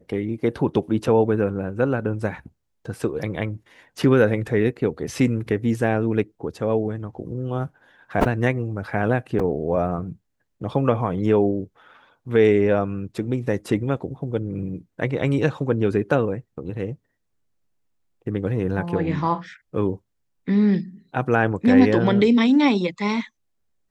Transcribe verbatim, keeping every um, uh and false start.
cái cái thủ tục đi châu Âu bây giờ là rất là đơn giản. Thật sự anh anh chưa bao giờ anh thấy kiểu cái xin cái visa du lịch của châu Âu ấy nó cũng ờ, khá là nhanh mà khá là kiểu ờ, nó không đòi hỏi nhiều về ờm, chứng minh tài chính và cũng không cần, anh anh nghĩ là không cần nhiều giấy tờ ấy kiểu như thế, thì mình có thể là Ồ vậy kiểu hả? ừ Ừ. apply một Nhưng mà cái tụi mình ờ, đi mấy ngày vậy ta?